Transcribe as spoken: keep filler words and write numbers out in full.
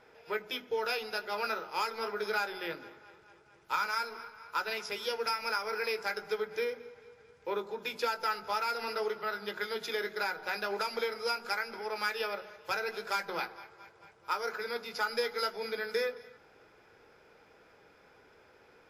வெட்டி போட இந்த கவர்னர் ஆளுநர் விடுகிறார் இல்லை என்று. ஆனால் அதனை செய்ய விடாமல் அவர்களே தடுத்துவிட்டு ஒரு குட்டிச்சாத்தான் பாராளுமன்ற உறுப்பினர் இந்த கிளிநொச்சியில் இருக்கிறார். தன் உடம்புல இருந்துதான் கரண்ட் போற மாதிரி அவர் பலருக்கு காட்டுவார். அவர் கிளிநொச்சி சந்தேகங்களை பூந்து நின்று